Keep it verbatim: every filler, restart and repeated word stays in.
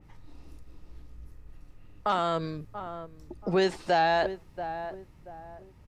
Um, um, with that, with that, with that.